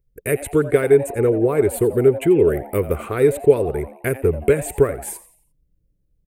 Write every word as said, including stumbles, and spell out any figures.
expert guidance, and a wide assortment of jewelry of the highest quality at the best price.